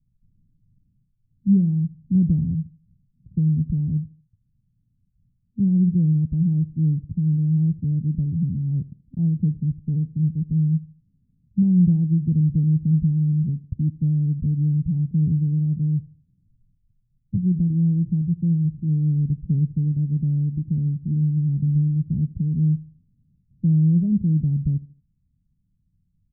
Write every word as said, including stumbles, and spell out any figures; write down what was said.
Yeah, my dad, Sam replied. When I was growing up, our house was kind of a house where everybody hung out, all the kids from sports and everything. Mom and Dad would get them dinner sometimes, like pizza or build your own tacos or whatever. Everybody always had to sit on the floor or the porch or whatever, though, because we only had a normal-sized table. So eventually Dad built